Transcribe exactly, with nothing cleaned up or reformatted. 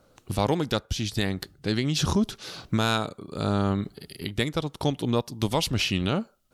Waarom ik dat precies denk, dat weet ik niet zo goed. Maar um, ik denk dat het komt omdat de wasmachine